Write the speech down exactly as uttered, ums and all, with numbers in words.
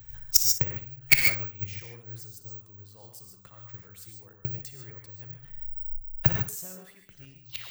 Suspicion, shrugging his shoulders as though the results of the controversy were immaterial to him. "Have it so, if you please.